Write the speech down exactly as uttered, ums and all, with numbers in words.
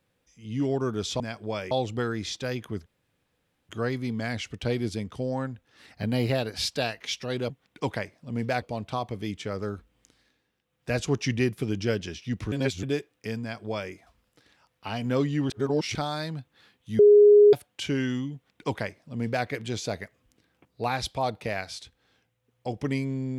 you ordered a song that way, Salisbury steak with gravy, mashed potatoes, and corn, and they had it stacked straight up. Okay, let me back on top of each other. That's what you did for the judges. You presented it in that way. I know you were at time. You have to. Okay, let me back up just a second. Last podcast, opening